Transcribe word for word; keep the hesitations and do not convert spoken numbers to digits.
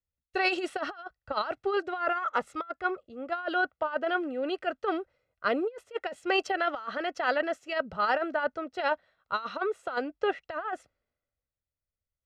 मित्रैः सह कार्पूल् द्वारा अस्माकं इङ्गालोत्पादनं न्यूनीकर्तुम् अन्यस्य कस्मैचन वाहनचालनस्य भारं दातुं च अहं सन्तुष्टः अस्मि।